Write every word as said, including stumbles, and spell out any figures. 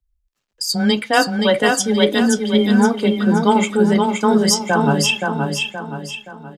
Son éclat pourrait attirer inopinément quelques dangereux habitants de ces parages.